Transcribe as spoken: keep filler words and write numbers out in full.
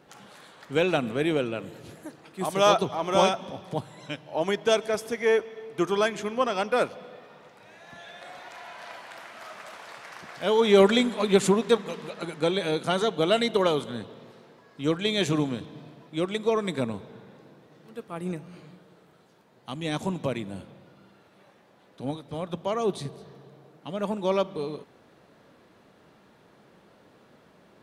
Well done, very well done. আমরা আমরা অমিতদার কাছ থেকে দুটো লাইন শুনবো না গানটার? वो योडलिंग ये शुरू से गले खान साहब गला नहीं तोड़ा उसने, योडलिंग है शुरू में। योडलिंग करो नहीं केन? ওটা পারি না আমি, এখন পারি না। তোমাকে তোমার তো পারা উচিত। আমার এখন গলা